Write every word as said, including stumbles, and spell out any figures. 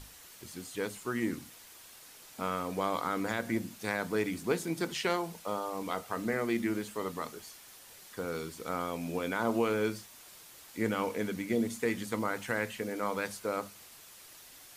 This is just for you. Uh, while I'm happy to have ladies listen to the show, um, I primarily do this for the brothers. Because um, when I was, you know, in the beginning stages of my attraction and all that stuff,